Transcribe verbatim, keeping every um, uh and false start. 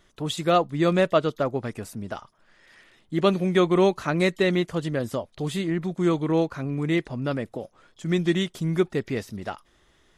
도시가 위험에 빠졌다고 밝혔습니다. 이번 공격으로 강해댐이 터지면서 도시 일부 구역으로 강물이 범람했고 주민들이 긴급 대피했습니다.